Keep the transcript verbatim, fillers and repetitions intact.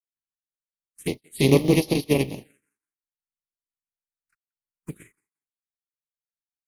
Sì, sì, non riesco a respirare bene. Ok.